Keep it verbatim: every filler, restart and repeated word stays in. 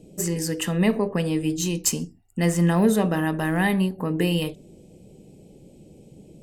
zilizochomekwa kwenye vijiti na zinauzwa barabarani kwa bei ya